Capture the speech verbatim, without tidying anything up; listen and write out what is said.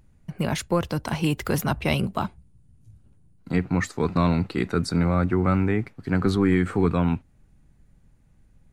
a sportot a hétköznapjainkba. Épp most volt nálunk két edzőni vágyó vendég, akinek az újévi fogadalom